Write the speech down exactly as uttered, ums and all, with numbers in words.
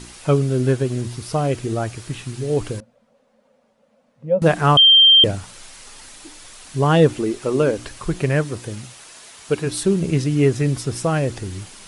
only living in society like a fish in water. The other out here, lively, alert, quick in everything, but as soon as he is in society,